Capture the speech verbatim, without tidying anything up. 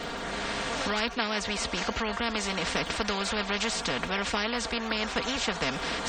Right now, as we speak, a program is in effect for those who have registered, where a file has been made for each of them,